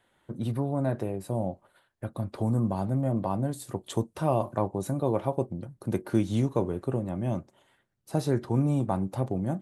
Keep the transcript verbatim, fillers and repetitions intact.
이 부분에 대해서 약간 돈은 많으면 많을수록 좋다라고 생각을 하거든요. 근데 그 이유가 왜 그러냐면 사실 돈이 많다 보면